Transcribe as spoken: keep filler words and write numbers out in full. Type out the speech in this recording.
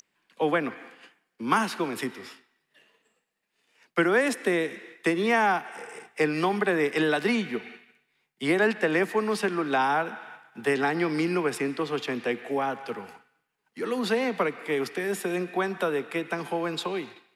O bueno, más jovencitos. Pero este tenía el nombre de El Ladrillo y era el teléfono celular del año mil novecientos ochenta y cuatro. Yo lo usé para que ustedes se den cuenta de qué tan joven soy.